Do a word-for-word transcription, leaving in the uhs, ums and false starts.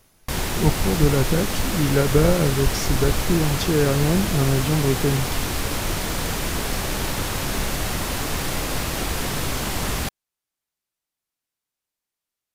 Au cours de l'attaque, il abat avec ses batteries anti-aériennes un avion britannique.